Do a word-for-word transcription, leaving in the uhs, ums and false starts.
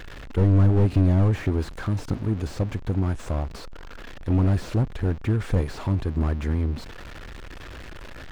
During my waking hours she was constantly the subject of my thoughts, and when I slept her dear face haunted my dreams.